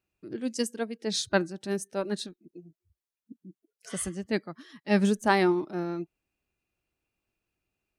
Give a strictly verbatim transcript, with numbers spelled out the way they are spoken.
ludzie zdrowi też bardzo często, znaczy w zasadzie tylko, wrzucają